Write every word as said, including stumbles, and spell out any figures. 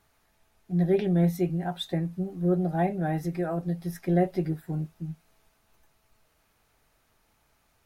In regelmäßigen Abständen wurden reihenweise geordnete Skelette gefunden.